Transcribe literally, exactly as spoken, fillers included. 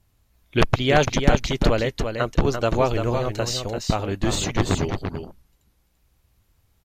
Le pliage du papier toilette impose d'avoir une orientation par le dessus du rouleau.